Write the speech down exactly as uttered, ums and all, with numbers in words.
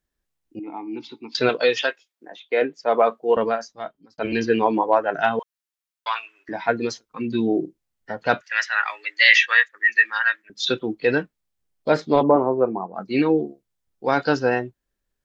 نبقى بنبسط نفسنا بأي شكل من الأشكال، سواء بقى كورة بقى، سواء مثلا ننزل نقعد مع بعض على القهوة. طبعا لو حد مثلا عنده كبت مثلا أو متضايق شوية فبينزل معانا بنبسطه وكده، بس بنقعد بقى نهزر مع بعضينا و... وهكذا يعني.